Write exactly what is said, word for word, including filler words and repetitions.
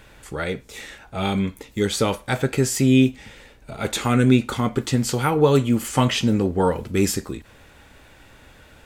right? Um, your self-efficacy, autonomy, competence, so how well you function in the world, basically.